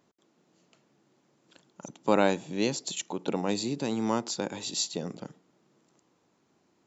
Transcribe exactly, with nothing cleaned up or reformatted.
отправь весточку тормозит анимация ассистента